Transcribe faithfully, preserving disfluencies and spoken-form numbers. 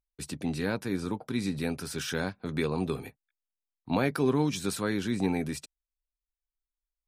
стипендиата из рук президента США в Белом доме. Майкл Роуч за свои жизненные достижения